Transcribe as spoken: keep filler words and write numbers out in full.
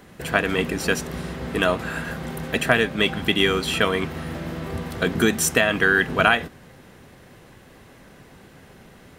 I try to make is just, you know, I try to make videos showing a good standard, what I